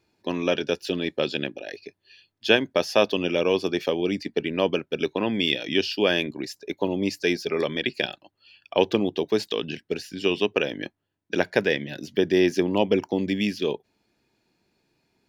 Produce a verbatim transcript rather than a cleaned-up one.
con la redazione di Pagine Ebraiche. Già in passato nella rosa dei favoriti per il Nobel per l'economia, Joshua Engrist, economista israelo-americano, ha ottenuto quest'oggi il prestigioso premio dell'Accademia svedese, un Nobel condiviso